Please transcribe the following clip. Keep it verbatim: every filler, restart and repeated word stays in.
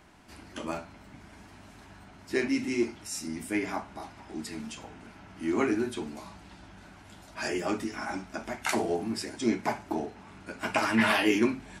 係咪？即係呢啲是非黑白好清楚嘅。如果你都仲話係有啲眼不過咁，成日中意不過，但係咁。